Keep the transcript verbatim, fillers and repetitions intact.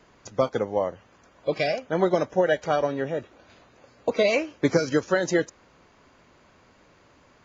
It's a bucket of water. Okay. Then we're going to pour that cloud on your head. Okay. Because your friends here